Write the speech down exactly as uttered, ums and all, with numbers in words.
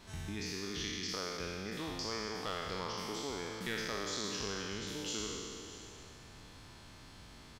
Если вы решите исправить данный недуг своими руками в домашних условиях, я оставлю ссылочку на видеоинструкцию.